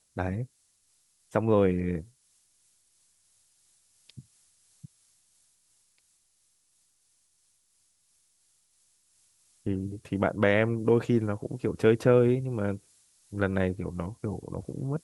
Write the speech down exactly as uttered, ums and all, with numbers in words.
Đấy, xong rồi. Thì thì bạn bè em đôi khi nó cũng kiểu chơi chơi ấy, nhưng mà lần này kiểu nó kiểu nó cũng mất